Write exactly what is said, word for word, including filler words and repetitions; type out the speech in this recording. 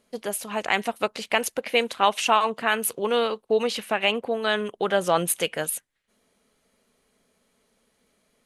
dass du halt einfach wirklich ganz bequem drauf schauen kannst, ohne komische Verrenkungen oder sonstiges.